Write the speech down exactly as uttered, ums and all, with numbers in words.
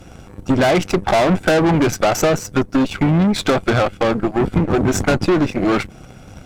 Die leichte Braunfärbung des Wassers wird durch Huminstoffe hervorgerufen und ist natürlichen Ursprungs.